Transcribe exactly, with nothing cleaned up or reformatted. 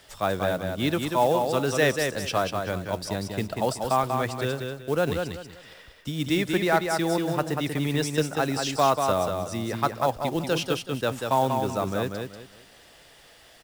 frei werden. Jede Frau solle selbst entscheiden können, ob sie ein Kind austragen möchte oder nicht. Die Idee für die Aktion hatte die Feministin Alice Schwarzer. Sie hat auch die Unterschriften der Frauen gesammelt.